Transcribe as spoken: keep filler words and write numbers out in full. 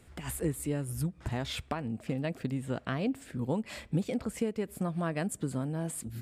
Das ist ja super spannend. Vielen Dank für diese Einführung. Mich interessiert jetzt nochmal ganz besonders,